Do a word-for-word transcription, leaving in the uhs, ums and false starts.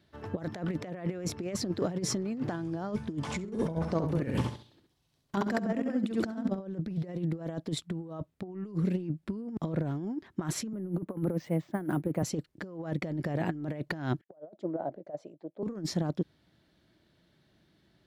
Warta Berita Radio S B S untuk hari Senin tanggal tujuh Oktober. Angka baru menunjukkan bahwa lebih dari dua ratus dua puluh ribu orang masih menunggu pemrosesan aplikasi kewarganegaraan mereka. Walau jumlah aplikasi itu turun seratus